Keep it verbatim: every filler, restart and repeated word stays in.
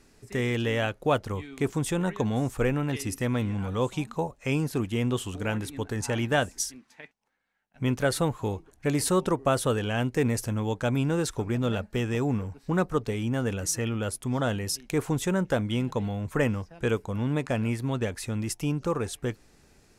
T L A cuatro, que funciona como un freno en el sistema inmunológico e instruyendo sus grandes potencialidades. Mientras Sonjo realizó otro paso adelante en este nuevo camino descubriendo la P D uno, una proteína de las células tumorales que funcionan también como un freno, pero con un mecanismo de acción distinto respecto